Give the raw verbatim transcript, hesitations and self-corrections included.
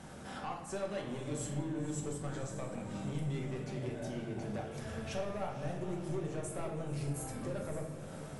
Акцияда елге сүгүлүү үлес коскон жаштардын эмгеги де тилге тиек этилди. Шарада мәңгилик эл жаштарынын жетистиктери